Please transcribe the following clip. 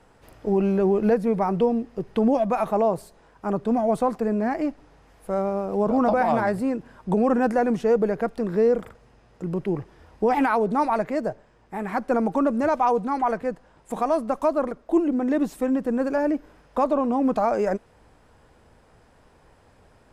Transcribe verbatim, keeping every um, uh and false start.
ولازم يبقى عندهم الطموح بقى. خلاص انا الطموح وصلت للنهائي، فورونا بقى احنا عايزين. جمهور النادي الاهلي مش هيقبل يا كابتن غير البطوله، واحنا عودناهم على كده. احنا حتى لما كنا بنلعب عودناهم على كده، فخلاص ده قدر كل من لبس فنة النادي الاهلي، قدروا ان هم متع... يعني